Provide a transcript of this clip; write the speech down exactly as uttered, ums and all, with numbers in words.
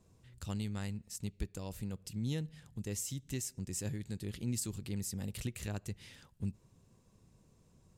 kann ich mein Snippet daraufhin optimieren und er sieht es und es erhöht natürlich in die Suchergebnisse meine Klickrate und